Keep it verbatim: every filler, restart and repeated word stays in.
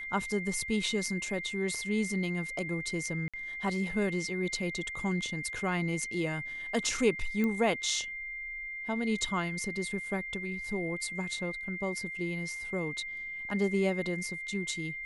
after the specious and treacherous reasoning of egotism, had he heard his irritated conscience cry in his ear, "A trip, you wretch!" How many times had his refractory thoughts rattled convulsively in his throat, under the evidence of duty,